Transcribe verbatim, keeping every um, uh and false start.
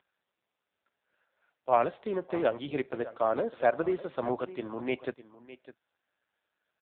பாலஸ்தீனத்தை அங்கீகரிப்பதற்கான சர்வதேச சமூகத்தின் முன்னேற்றத்தின் முன்னேற்ற